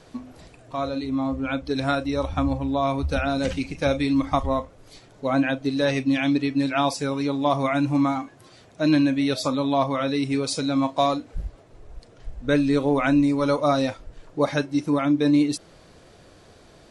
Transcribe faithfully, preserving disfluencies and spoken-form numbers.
قال الإمام ابن عبد الهادي رحمه الله تعالى في كتابه المحرر: وعن عبد الله بن عمرو بن العاص رضي الله عنهما أن النبي صلى الله عليه وسلم قال: بلغوا عني ولو آية وحدثوا عن بني إسرائيل